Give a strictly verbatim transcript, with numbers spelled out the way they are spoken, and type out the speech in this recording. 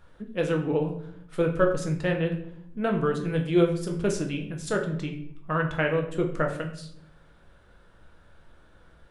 As a rule, for the purpose intended, numbers in the view of simplicity and certainty are entitled to a preference.